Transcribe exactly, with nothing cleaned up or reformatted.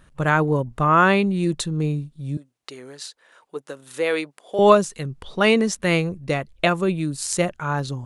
But I will bind you to me, you dearest, with the very poorest and plainest thing that ever you set eyes on.